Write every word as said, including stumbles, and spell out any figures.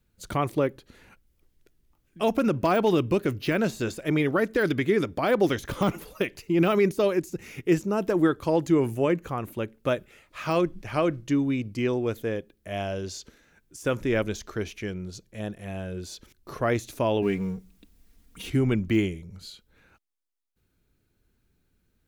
It's conflict. Open the Bible to the book of Genesis. I mean, right there at the beginning of the Bible, there's conflict. You know, I mean, so it's it's not that we're called to avoid conflict, but how how do we deal with it as Seventh-day Adventist Christians and as Christ-following human beings?